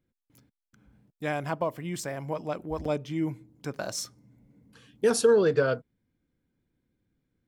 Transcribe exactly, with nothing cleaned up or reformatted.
Yeah, and how about for you, Sam? What led what led you to this? Yeah, certainly, Dad.